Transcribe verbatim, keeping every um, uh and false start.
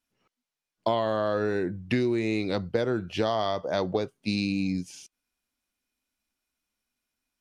are doing a better job at what these